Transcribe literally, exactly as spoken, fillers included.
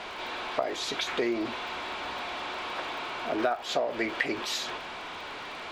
by sixteen, and that sort of repeats